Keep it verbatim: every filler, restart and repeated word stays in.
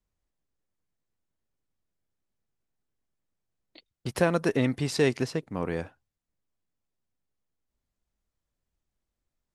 Bir tane de N P C eklesek mi oraya?